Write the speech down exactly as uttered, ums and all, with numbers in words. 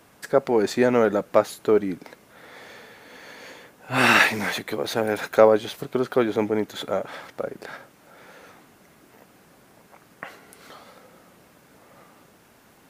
Poesía, novela pastoril. Ay, no sé qué vas a ver. Caballos, porque los caballos son bonitos. Ah, baila.